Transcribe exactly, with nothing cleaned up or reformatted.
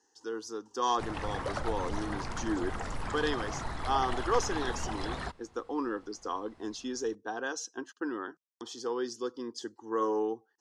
There's a dog involved as well. His name is Jude. But anyways, um, the girl sitting next to me is the owner of this dog, and she is a badass entrepreneur. She's always looking to grow